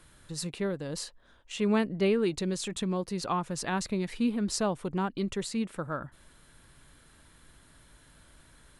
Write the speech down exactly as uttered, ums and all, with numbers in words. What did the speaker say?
To secure this, she went daily to Mister Tumulty's office asking if he himself would not intercede for her.